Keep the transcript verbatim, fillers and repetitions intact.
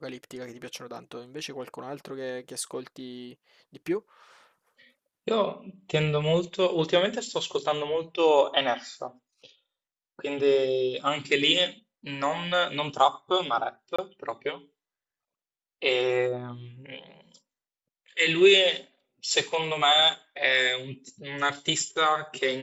apocalittica che ti piacciono tanto, invece qualcun altro che, che ascolti di più? Io tendo molto, ultimamente sto ascoltando molto N F, quindi anche lì non, non trap, ma rap proprio. E, e lui, secondo me, è un, un artista che